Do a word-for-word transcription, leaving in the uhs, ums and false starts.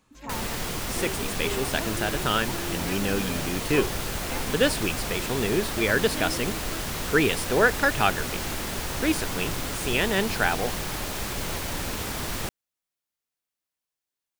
sixty spatial seconds at a time, and we know you do too. For this week's spatial news, we are discussing prehistoric cartography. Recently, C N N Travel